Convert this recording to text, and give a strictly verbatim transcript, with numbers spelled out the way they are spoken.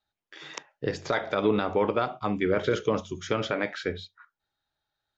Es tracta d'una borda amb diverses construccions annexes.